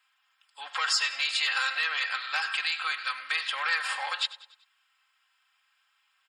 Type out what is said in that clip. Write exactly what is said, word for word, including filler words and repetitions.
ऊपर से नीचे आने में अल्लाह के लिए कोई लंबे चौड़े फौज